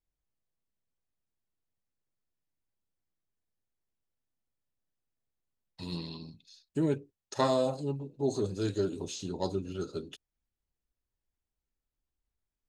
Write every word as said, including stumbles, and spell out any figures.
嗯，因为它因为洛克人这个游戏的话，就是很